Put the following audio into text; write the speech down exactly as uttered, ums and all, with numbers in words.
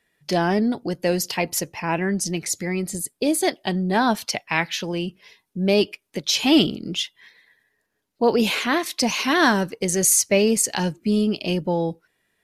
done with those types of patterns and experiences isn't enough to actually make the change. What we have to have is a space of being able